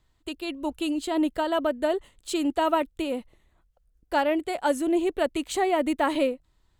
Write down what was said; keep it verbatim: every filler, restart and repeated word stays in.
Ticket बुकिंगच्या निकालाबद्दल चिंता वाटतेय, कारण ते अजूनही प्रतीक्षा यादीत आहे.